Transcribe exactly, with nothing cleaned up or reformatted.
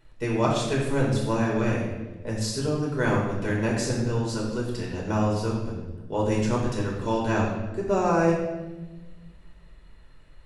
They watched their friends fly away, and stood on the ground with their necks and bills uplifted and mouths open, while they trumpeted or called out, "Goodbye!"